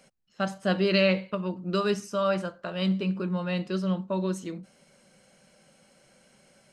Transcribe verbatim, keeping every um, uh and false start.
far sapere proprio dove sto esattamente in quel momento. Io sono un po' così.